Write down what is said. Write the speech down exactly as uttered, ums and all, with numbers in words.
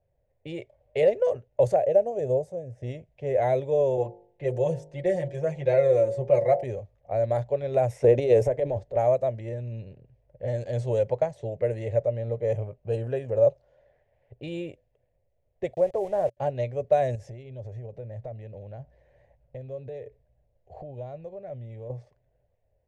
Y era, ino- o sea, era novedoso en sí que algo que vos tires empieza a girar súper rápido. Además con la serie esa que mostraba también en, en su época, súper vieja también lo que es Beyblade, ¿verdad? Y te cuento una anécdota en sí, no sé si vos tenés también una, en donde jugando con amigos